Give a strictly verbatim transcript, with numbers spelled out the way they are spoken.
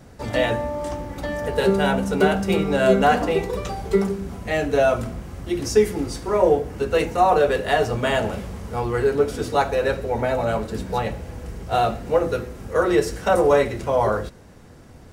And at that time, it's a nineteen nineteen, and um, you can see from the scroll that they thought of it as a mandolin. In other words, it looks just like that F four mandolin I was just playing. Uh, one of the earliest cutaway guitars